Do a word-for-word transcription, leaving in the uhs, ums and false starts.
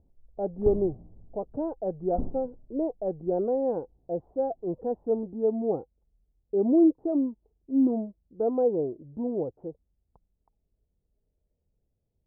aduonu kɔka aduasa ne aduanan a ɛhyɛ nkasɛmdeɛ mu a emu nkyɛm nnum bɛma yɛn dunwɔtwe.